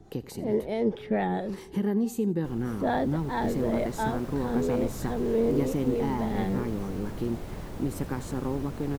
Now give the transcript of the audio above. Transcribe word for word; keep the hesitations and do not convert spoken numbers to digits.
keksinyt. Herra Nissim Bernard nautti seuratessaan ruokasalissa ja sen äärirajoillakin, missä kassarouva